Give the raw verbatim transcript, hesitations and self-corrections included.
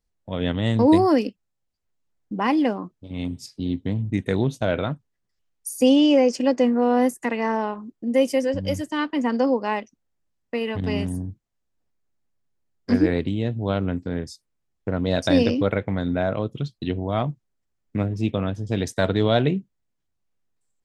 obviamente. Uy, Valo. Eh, sí, pues, si te gusta, ¿verdad? Sí, de hecho lo tengo descargado. De hecho, eso, Mm, eso estaba pensando jugar, pero pues, mm, pues ujú, deberías jugarlo entonces. Pero mira, también te sí. puedo recomendar otros que yo he jugado. No sé si conoces el Stardew Valley.